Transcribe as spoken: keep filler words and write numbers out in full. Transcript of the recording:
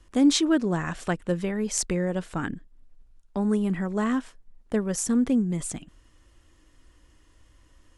Then she would laugh like the very spirit of fun. Only in her laugh, there was something missing.